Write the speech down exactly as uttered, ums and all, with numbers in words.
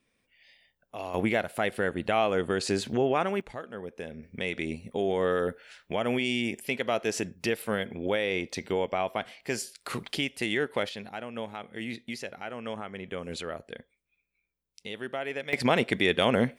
oh, we got to fight for every dollar versus, well, why don't we partner with them maybe? Or why don't we think about this a different way to go about finding? Because Keith, to your question, I don't know how, or you, you said, I don't know how many donors are out there. Everybody that makes money could be a donor.